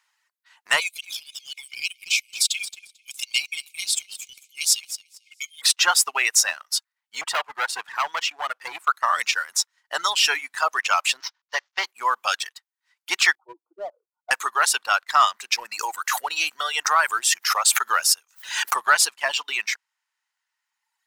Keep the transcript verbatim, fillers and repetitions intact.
Now you can use it works just the way it sounds. You tell Progressive how much you want to pay for car insurance, and they'll show you coverage options that fit your budget. Get your quote today at Progressive dot com to join the over twenty-eight million drivers who trust Progressive. Progressive Casualty Insurance.